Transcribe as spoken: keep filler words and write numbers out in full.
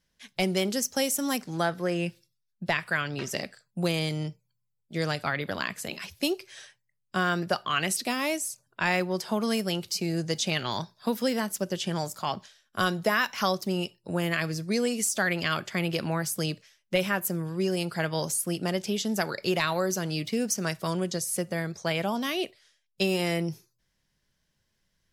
And then just play some like lovely background music when you're like already relaxing. I think um, the Honest Guys, I will totally link to the channel. Hopefully that's what the channel is called. Um, that helped me when I was really starting out trying to get more sleep. They had some really incredible sleep meditations that were eight hours on YouTube. So my phone would just sit there and play it all night. And